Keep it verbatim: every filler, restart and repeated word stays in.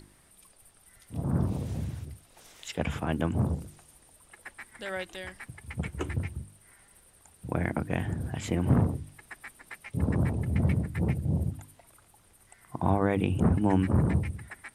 Just gotta find them. They're right there. Where? Okay, I see them. Already, come on.